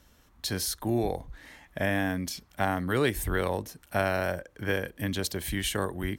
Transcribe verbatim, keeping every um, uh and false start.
to school. And I'm really thrilled uh, that in just a few short weeks,